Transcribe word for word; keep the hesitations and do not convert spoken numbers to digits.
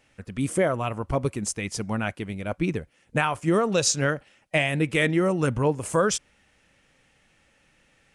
But to be fair, a lot of Republican states said we're not giving it up either. Now, if you're a listener, and again, you're a liberal, the first